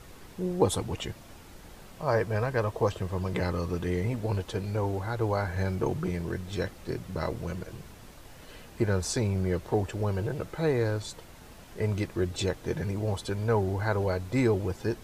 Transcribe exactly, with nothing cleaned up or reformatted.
What's up with you? Alright, man, I got a question from a guy the other day, and he wanted to know, how do I handle being rejected by women? He done seen me approach women in the past and get rejected, and he wants to know, how do I deal with it